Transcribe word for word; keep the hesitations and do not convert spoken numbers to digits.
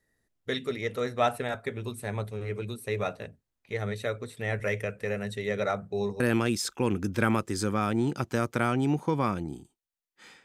बिल्कुल, ये तो इस बात से मैं आपके बिल्कुल सहमत हूँ, ये बिल्कुल सही बात है कि हमेशा कुछ नया ट्राई करते रहना चाहिए अगर आप बोर हो। Které mají sklon k dramatizování a teatrálnímu chování.